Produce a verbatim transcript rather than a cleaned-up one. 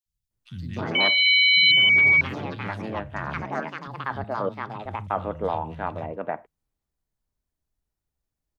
เหมือนแบบนักวิทยาศาสตร์อะไรเงี้ยชอบทดลองชอบอะไรก็แบบชอบทดลองชอบอะไรก็แบบ